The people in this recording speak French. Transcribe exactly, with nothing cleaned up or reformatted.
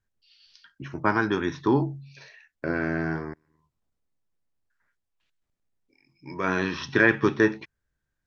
Ils font pas mal de restos. Euh, ben, je dirais peut-être